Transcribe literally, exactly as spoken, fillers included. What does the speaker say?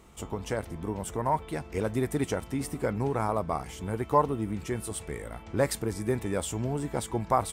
Concerti Bruno Sconocchia e la direttrice artistica Noura Alabash nel ricordo di Vincenzo Spera, l'ex presidente di Assumusica scomparso